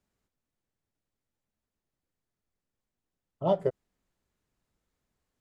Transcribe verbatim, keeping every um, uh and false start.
Ah, qué